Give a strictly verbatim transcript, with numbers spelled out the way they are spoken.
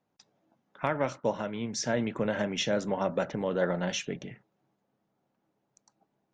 هر وقت با همیم سعی میکنه همیشه از محبت مادرانش بگه